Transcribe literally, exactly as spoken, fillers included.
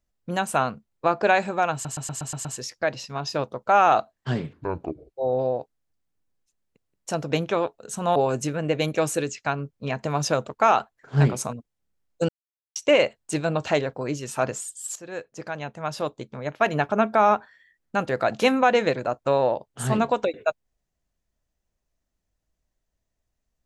皆さん、ワークライフバランスしっかりしましょうとか、はい。なんかこう、ちゃんと勉強、その自分で勉強する時間にやってましょうとか、はなんかい。その、運動して自分の体力を維持されする時間にやってましょうって言っても、やっぱりなかなか、なんというか、現場レベルだと、そんなはい。こと言った